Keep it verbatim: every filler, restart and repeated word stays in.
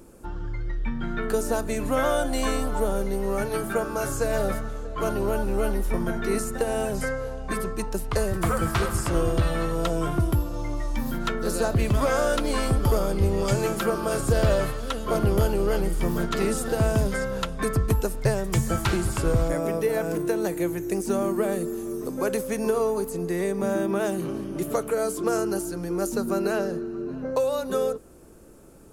Cause I be running, running, running from myself. Running, running, running from a distance. Little bit of air make a fix up. Cause I be running, running, running from myself. Running, running, running from a distance. Little bit of air make a fix up. Every day I pretend like everything's alright. Nobody fit know what's in day my mind. If I cross man, I see me, myself and I. Oh no.